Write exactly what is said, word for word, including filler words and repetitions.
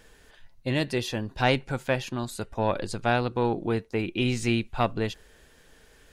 In addition, paid professional support is available with the Easy Publish.